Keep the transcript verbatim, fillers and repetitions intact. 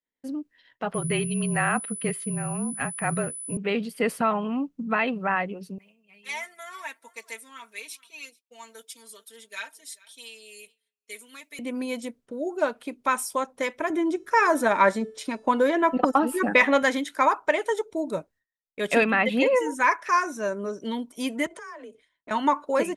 para poder eliminar, porque senão acaba, em vez de ser só um, vai vários, né? E aí... É, não, é porque teve uma vez que, quando eu tinha os outros gatos, que teve uma epidemia de pulga que passou até para dentro de casa. A gente tinha, quando eu ia na Nossa. cozinha, a perna da gente ficava preta de pulga. Eu tinha eu que imagino. detetizar a casa. No, no, e detalhe, é uma coisa Sim.